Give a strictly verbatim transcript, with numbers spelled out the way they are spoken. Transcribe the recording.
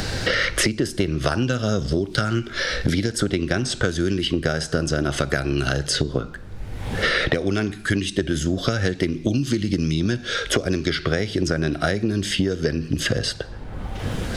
zieht es den Wanderer Wotan wieder zu den ganz persönlichen Geistern seiner Vergangenheit zurück. Der unangekündigte Besucher hält den unwilligen Mime zu einem Gespräch in seinen eigenen vier Wänden fest.